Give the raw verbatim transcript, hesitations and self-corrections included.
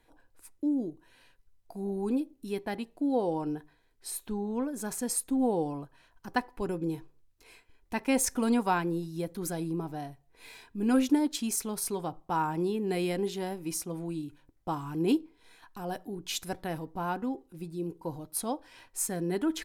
v U. Kůň je tady kuon, stůl zase stůl a tak podobně. Také skloňování je tu zajímavé. Množné číslo slova páni nejenže vyslovují pány, ale u čtvrtého pádu vidím koho co se nedočká